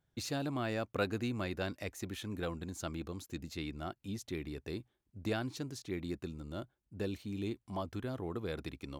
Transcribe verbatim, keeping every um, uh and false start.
വിശാലമായ പ്രഗതി മൈതാൻ എക്സിബിഷൻ ഗ്രൗണ്ടിന് സമീപം സ്ഥിതി ചെയ്യുന്ന ഈ സ്റ്റേഡിയത്തെ ധ്യാൻചന്ദ് സ്റ്റേഡിയത്തിൽ നിന്ന് ഡൽഹിയിലെ മഥുര റോഡ് വേർതിരിക്കുന്നു.